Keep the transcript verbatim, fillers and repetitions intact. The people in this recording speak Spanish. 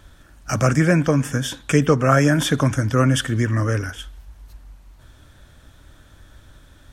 A partir de entonces, Kate O'Brien se concentró en escribir novelas.